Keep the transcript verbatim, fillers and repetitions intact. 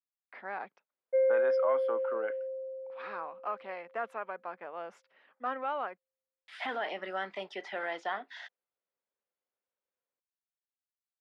Correct. That is also correct. Wow. Okay, that's on my bucket list. Manuela. Hello, everyone. Thank you, Teresa.